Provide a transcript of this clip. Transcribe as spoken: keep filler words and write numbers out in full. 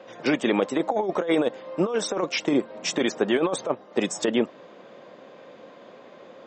Жители материковой Украины ноль сорок четыре четыреста девяносто тридцать один.